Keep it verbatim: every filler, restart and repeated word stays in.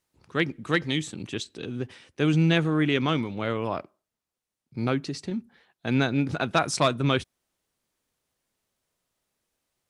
Greg Greg Newsome, just uh, there was never really a moment where I like noticed him, and then that's like the most